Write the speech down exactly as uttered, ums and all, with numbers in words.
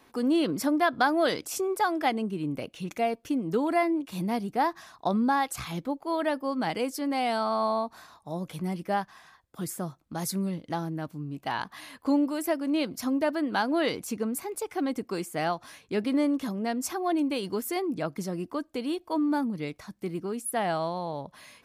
구님 정답 망울. 친정 가는 길인데 길가에 핀 노란 개나리가 엄마 잘 보고 오라고 말해주네요. 어 개나리가 벌써 마중을 나왔나 봅니다. 공구사구님 정답은 망울. 지금 산책하며 듣고 있어요. 여기는 경남 창원인데 이곳은 여기저기 꽃들이 꽃망울을 터뜨리고 있어요.